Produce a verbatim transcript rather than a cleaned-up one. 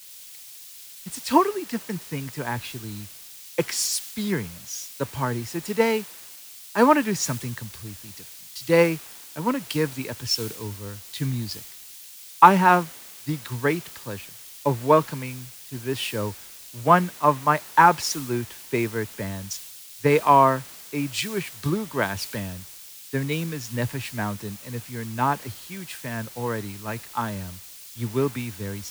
It's a totally different thing to actually experience the party. So today, I want to do something completely different. Today, I want to give the episode over to music. I have the great pleasure of welcoming to this show one of my absolute favorite bands. They are a Jewish bluegrass band. Their name is Nefesh Mountain, and if you're not a huge fan already, like I am, you will be very soon.